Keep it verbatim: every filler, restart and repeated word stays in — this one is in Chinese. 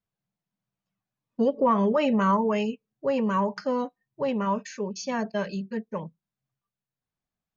湖广卫矛为卫矛科卫矛属下的一个种。